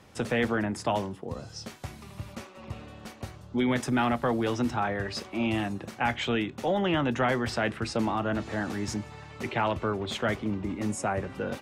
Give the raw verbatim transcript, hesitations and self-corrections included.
a favor and install them for us. We went to mount up our wheels and tires, and actually only on the driver's side, for some odd unapparent reason, the caliper was striking the inside of the